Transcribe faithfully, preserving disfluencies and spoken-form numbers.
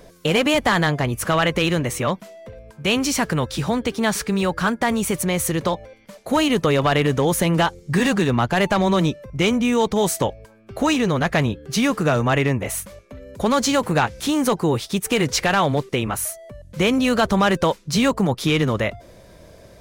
エレベーターなんかに使われているんですよ。電磁石の基本的な仕組みを簡単に説明すると、コイルと呼ばれる導線がぐるぐる巻かれたものに電流を通すと、コイルの中に磁力が生まれるんです。この磁力が金属を引きつける力を持っています。電流が止まると磁力も消えるので、